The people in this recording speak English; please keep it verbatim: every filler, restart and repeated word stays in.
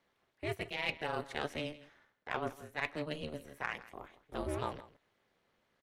Here's the gag though, Chelsea. That was exactly what he was designed for. Those moments.